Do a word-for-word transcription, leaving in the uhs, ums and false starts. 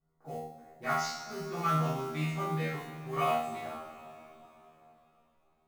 고 약 십 분 동안 머무르기 선 내로 돌아왔습니다.